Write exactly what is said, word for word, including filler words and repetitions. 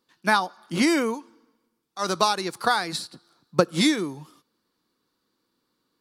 Now, you are the body of Christ, but you